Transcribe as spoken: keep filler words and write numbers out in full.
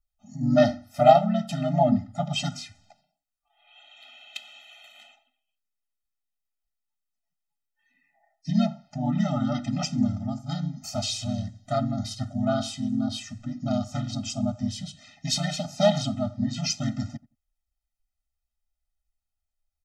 με φράουλα και λεμόνι, κάπως έτσι. Είναι πολύ ωραίο και νόστιμο υγρό, δεν θα σε κάνει να σε κουράσει, να, σου πει, να θέλεις να το σταματήσεις. Ίσα ίσα θέλεις να το ατμίζεις, το επιθυμείς.